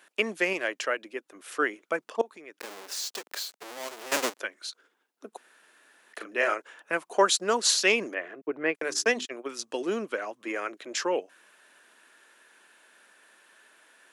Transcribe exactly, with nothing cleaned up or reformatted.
In vain I tried to get them free by poking at them with sticks and long-handled things. The come down, and of course no sane man would make an ascension with his balloon valve beyond control.